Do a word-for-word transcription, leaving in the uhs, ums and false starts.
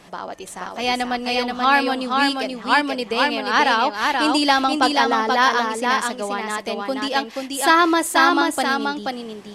bawat isa. Kaya naman ngayong Harmony Week and Harmony Day ngayong araw, hindi lamang pag-alala ang isinasagawa natin, kundi ang sama-samang paninindigan.